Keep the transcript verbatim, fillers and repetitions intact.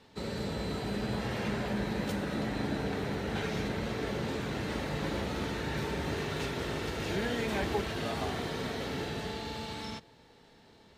其实应该够使了哈。